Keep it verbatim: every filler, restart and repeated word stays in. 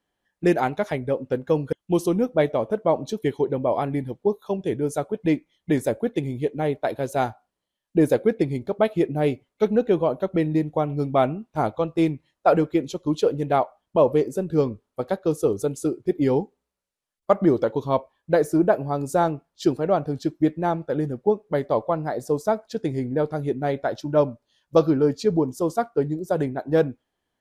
Lên án các hành động tấn công, một số nước bày tỏ thất vọng trước việc Hội đồng Bảo an Liên Hợp Quốc không thể đưa ra quyết định để giải quyết tình hình hiện nay tại Gaza. Để giải quyết tình hình cấp bách hiện nay, các nước kêu gọi các bên liên quan ngừng bắn, thả con tin, tạo điều kiện cho cứu trợ nhân đạo, bảo vệ dân thường và các cơ sở dân sự thiết yếu. Phát biểu tại cuộc họp, Đại sứ Đặng Hoàng Giang, trưởng phái đoàn thường trực Việt Nam tại Liên Hợp Quốc bày tỏ quan ngại sâu sắc trước tình hình leo thang hiện nay tại Trung Đông và gửi lời chia buồn sâu sắc tới những gia đình nạn nhân.